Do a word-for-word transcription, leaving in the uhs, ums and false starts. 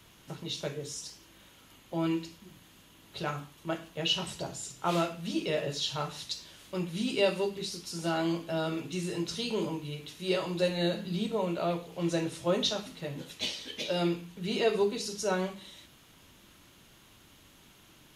noch nicht vergisst. Und klar, man, er schafft das. Aber wie er es schafft und wie er wirklich sozusagen ähm, diese Intrigen umgeht, wie er um seine Liebe und auch um seine Freundschaft kämpft, ähm, wie er wirklich sozusagen